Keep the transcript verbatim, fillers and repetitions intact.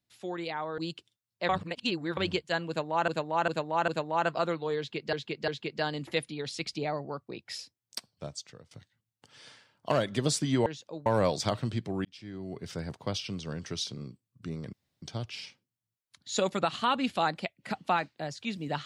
forty hour week. We really get done with a lot of with a lot of with a lot of with a lot of other lawyers get does get does get done in fifty or sixty hour work weeks. That's terrific. All right, give us the U R Ls. How can people reach you if they have questions or interest in being in touch? So for the hobby podcast, uh, excuse me, the